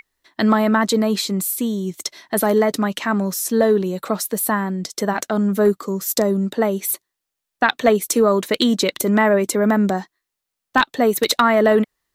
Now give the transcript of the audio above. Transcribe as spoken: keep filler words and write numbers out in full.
and my imagination seethed as I led my camel slowly across the sand to that unvocal stone place. That place too old for Egypt and Meroe to remember. That place which I alone